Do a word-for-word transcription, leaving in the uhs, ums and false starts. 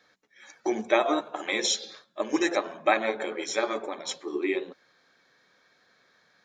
Comptava, a més, amb una campana que avisava quan es produïen